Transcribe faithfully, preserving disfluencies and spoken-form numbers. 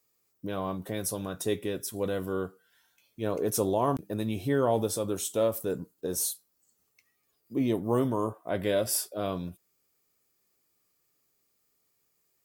you know, I'm canceling my tickets, whatever, you know, it's alarming. And then you hear all this other stuff that is you know, rumor, I guess. Um,